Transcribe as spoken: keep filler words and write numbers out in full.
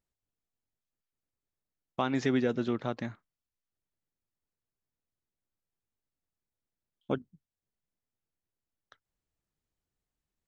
पानी से भी ज्यादा जो उठाते हैं। और